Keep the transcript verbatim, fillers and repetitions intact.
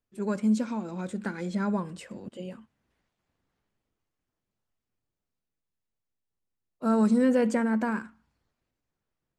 如果天气好的话，去打一下网球这样。呃，我现在在加拿大。